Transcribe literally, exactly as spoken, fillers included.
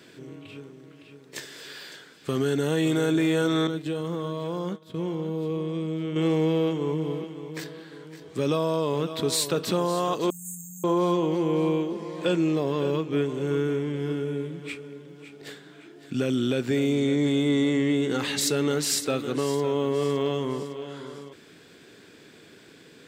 فمن أين لي النجاة ولا تستطاع إلا بك للذي أحسن استغنى